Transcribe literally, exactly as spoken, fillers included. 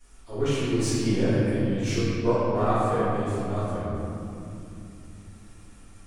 I wish you was here, and you shouldn't laugh at me for nothing.